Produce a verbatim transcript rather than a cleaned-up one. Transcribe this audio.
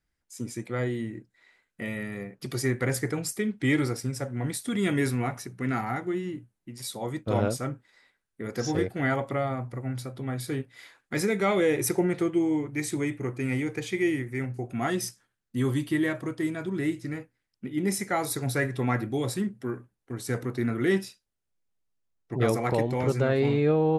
Assim, você que vai. É, tipo assim, parece que tem uns temperos, assim, sabe? Uma misturinha mesmo lá que você põe na água e, e dissolve e toma, Aham, sabe? Eu até vou ver sei. com ela pra, pra começar a tomar isso aí. Mas é legal, é, você comentou do, desse whey protein aí, eu até cheguei a ver um pouco mais e eu vi que ele é a proteína do leite, né? E nesse caso você consegue tomar de boa, assim, por, por ser a proteína do leite? Por causa Eu da compro lactose, né? daí Fala.